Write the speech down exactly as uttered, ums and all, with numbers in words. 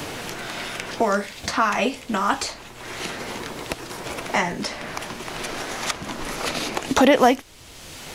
or tie knot, and put it like